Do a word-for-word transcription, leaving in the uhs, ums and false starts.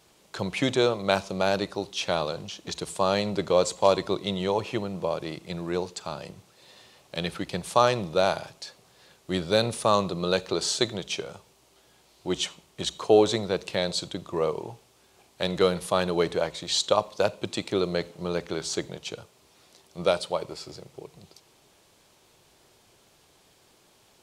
computer mathematical challenge is to find the God's particle in your human body in real time. And if we can find that, we then found the molecular signature which is causing that cancer to grow, and go and find a way to actually stop that particular me- molecular signature. And that's why this is important.